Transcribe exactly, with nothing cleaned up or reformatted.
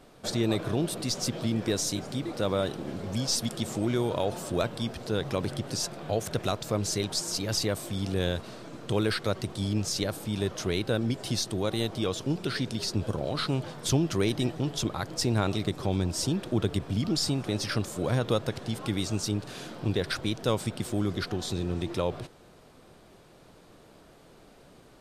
Es hier eine Grunddisziplin per se gibt, aber wie es Wikifolio auch vorgibt, glaube ich, gibt es auf der Plattform selbst sehr, sehr viele tolle Strategien, sehr viele Trader mit Historie, die aus unterschiedlichsten Branchen zum Trading und zum Aktienhandel gekommen sind oder geblieben sind, wenn sie schon vorher dort aktiv gewesen sind und erst später auf Wikifolio gestoßen sind. Und ich glaube,